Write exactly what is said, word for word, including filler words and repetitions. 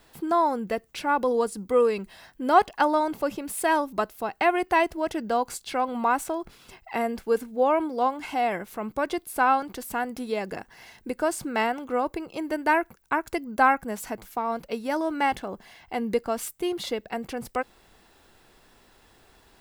known that trouble was brewing, not alone for himself, but for every tight-water dog, strong muscle, and with warm, long hair, from Puget Sound to San Diego, because men groping in the dark Arctic darkness had found a yellow metal, and because steamship and transport